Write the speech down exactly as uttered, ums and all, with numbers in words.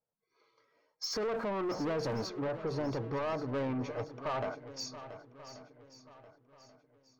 Silicone resins represent a broad range of products.